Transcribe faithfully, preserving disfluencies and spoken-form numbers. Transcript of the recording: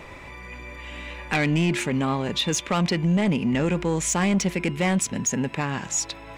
Our need for knowledge has prompted many notable scientific advancements in the past.